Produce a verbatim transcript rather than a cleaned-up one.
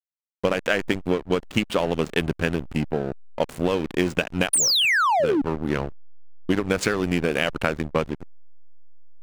But I, I think what, what keeps all of us independent people afloat is that network. That we're, you know, we don't necessarily need an advertising budget